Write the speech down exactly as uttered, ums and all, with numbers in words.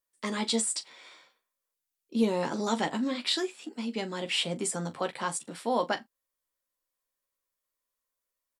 And I just, you know, I love it. I actually think maybe I might have shared this on the podcast before, but